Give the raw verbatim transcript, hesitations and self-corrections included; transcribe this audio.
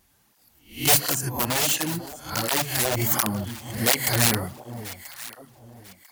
East of the formation, a lake may be found, Lake Calero.